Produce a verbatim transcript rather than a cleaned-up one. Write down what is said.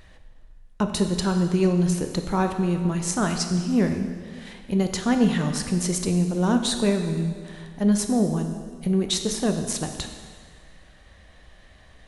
Up to the time of the illness that deprived me of my sight and hearing, in a tiny house consisting of a large square room and a small one in which the servants slept.